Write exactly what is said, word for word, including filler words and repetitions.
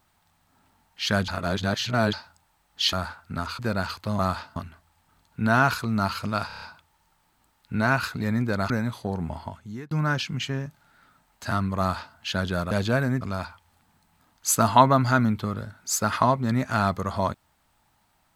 شجره شجره شه نخل درختان نخل نخله نخل یعنی درخت یعنی خرماها یه دونش میشه تمره شجره شجر یعنی له سحاب هم همینطوره سحاب یعنی ابرها